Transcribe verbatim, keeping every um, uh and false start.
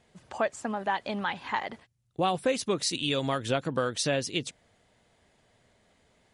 put some of that in my head. While Facebook C E O Mark Zuckerberg says it's